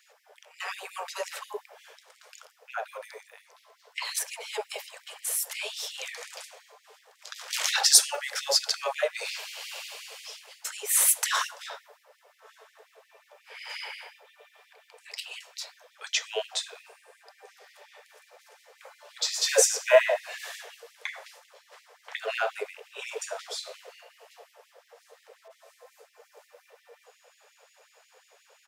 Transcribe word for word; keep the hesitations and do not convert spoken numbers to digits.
Now you want to play the fool? Not doing anything. Asking him if you can stay here. I just want to be closer to my baby. Please stop. I can't. But you want to. Which is just as bad. And I'm not leaving anytime soon.